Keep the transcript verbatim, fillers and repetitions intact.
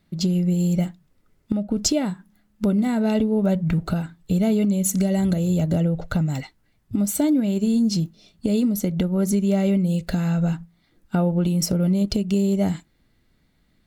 gy'ebeera. Mu kutya bonna abaaliwo badduka era yo n'esigala nga yeeyagala okukamala. Mu ssanyu eringi yayimusa eddoboozi lyayo n'ekaaba. Awo buli nsolo n'etegeera